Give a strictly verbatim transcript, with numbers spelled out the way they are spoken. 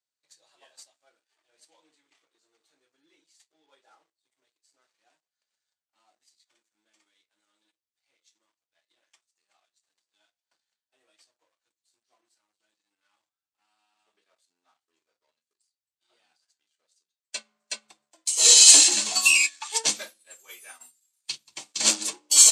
Mix it a lot yeah. of stuff over. Anyway, so what I'm going to do really quickly is I'm going to turn the release all the way down so you can make it snappier. Uh, this is coming from memory, and then I'm going to pitch them up a bit. You don't have to do that, I just tend to do it. Anyway, so I've got like, some drum sounds loaded in now. Um, Probably have some nap reverb on if it's yeah. to be trusted. They're way down.